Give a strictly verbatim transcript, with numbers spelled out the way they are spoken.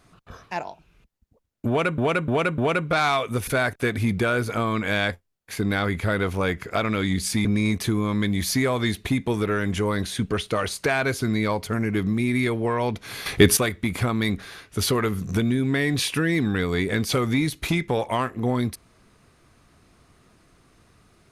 at all. What what what what about the fact that he does own X, and now he kind of like, I don't know, you see me to him, and you see all these people that are enjoying superstar status in the alternative media world. It's like becoming the sort of the new mainstream, really. And so these people aren't going to